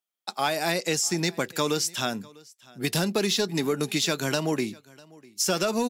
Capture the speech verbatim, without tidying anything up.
I I S C ने पटकावलं स्थान. विधान परिषद निवडणुकीच्या घडामोडी. सदाभाऊ